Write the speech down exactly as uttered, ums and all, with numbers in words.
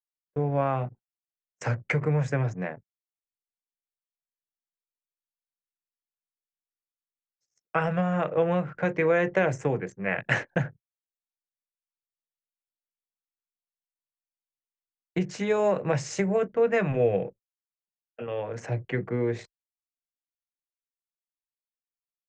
とは、作曲もしてますね。あ、まあ、音楽家って言われたらそうですね。一応、ま、仕事でも、あの、作曲し